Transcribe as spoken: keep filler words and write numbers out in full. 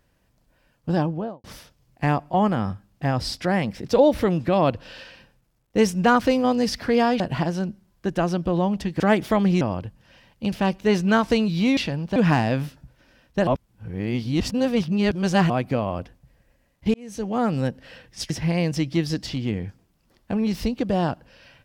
with our wealth, our honor, our strength. It's all from God. There's nothing on this creation that hasn't that doesn't belong to God, straight from His God. In fact, there's nothing you have that by God. He is the one that, His hands, He gives it to you. And when you think about